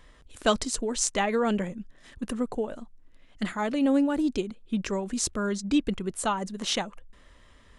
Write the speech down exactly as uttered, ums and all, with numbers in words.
He felt his horse stagger under him with the recoil, and hardly knowing what he did, he drove his spurs deep into its sides with a shout.